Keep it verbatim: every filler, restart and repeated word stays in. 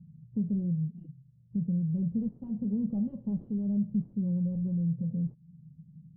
Potrebbe, potrebbe. Interessante, comunque a me affascina tantissimo come argomento questo.